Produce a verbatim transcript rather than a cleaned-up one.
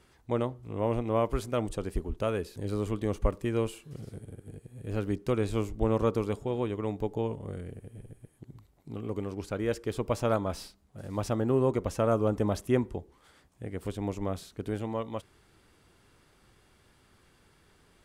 Bueno, nos, vamos, nos va a presentar muchas dificultades. Esos dos últimos partidos, eh, esas victorias, esos buenos ratos de juego, yo creo un poco eh, lo que nos gustaría es que eso pasara más, eh, más a menudo, que pasara durante más tiempo, eh, que fuésemos más, que tuviésemos más... más